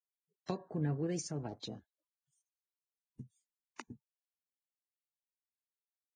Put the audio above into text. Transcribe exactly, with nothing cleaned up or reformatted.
Poc coneguda i salvatge.